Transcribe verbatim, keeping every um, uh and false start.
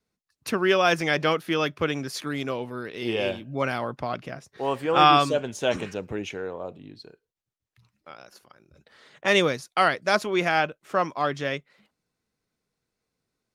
to realizing I don't feel like putting the screen over a yeah. one hour podcast. Well, if you only um, do seven seconds, I'm pretty sure you're allowed to use it. Uh, that's fine then. Anyways, all right. That's what we had from R J.